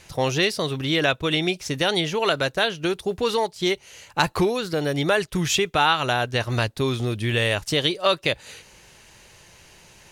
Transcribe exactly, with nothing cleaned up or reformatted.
étrangers, sans oublier la polémique ces derniers jours, l'abattage de troupeaux entiers à cause d'un animal touché par la dermatose nodulaire. Thierry Hoc